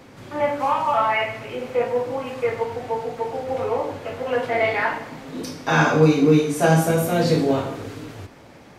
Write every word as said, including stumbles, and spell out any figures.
Il fait beaucoup, il fait beaucoup, beaucoup, beaucoup pour nous et pour le Sénégal. Ah oui, oui, ça, ça, ça, je vois.